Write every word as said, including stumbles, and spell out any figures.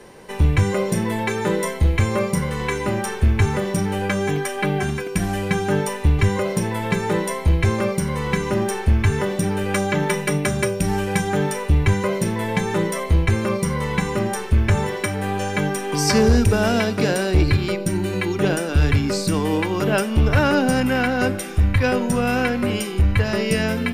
Sebagai ibu dari seorang anak, kau wanita yang